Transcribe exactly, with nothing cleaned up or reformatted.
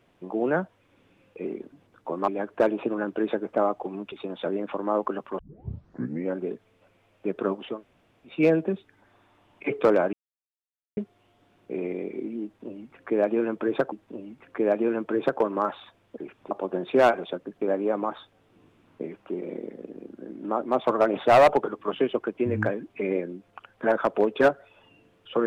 ninguna. Eh, con Lactalis era una empresa que estaba común, que se nos había informado que los productos tenían de, de producción suficientes. Esto la haría eh, y, y quedaría una empresa y quedaría una empresa con más este, potencial, o sea que quedaría más este, más, más organizada, porque los procesos que tiene eh, Granja Pocha